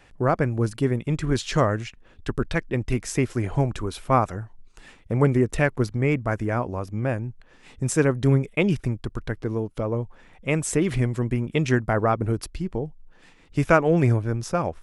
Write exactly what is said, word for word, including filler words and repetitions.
Robin was given into his charge to protect and take safely home to his father, and when the attack was made by the outlaw's men, instead of doing anything to protect the little fellow and save him from being injured by Robin Hood's people, he thought only of himself.